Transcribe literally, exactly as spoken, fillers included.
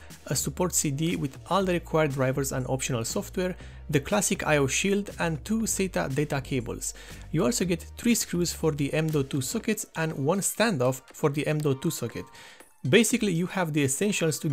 a support C D with all the required drivers and optional software, the classic I O shield, and two SATA data cables. You also get three screws for the M dot two sockets and one standoff for the M dot two socket. Basically, you have the essentials to